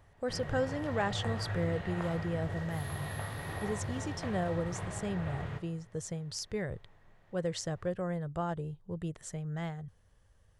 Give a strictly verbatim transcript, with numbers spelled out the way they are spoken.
For supposing a rational spirit be the idea of a man, it is easy to know what is the same man, viz. the same spirit, whether separate or in a body, will be the same man.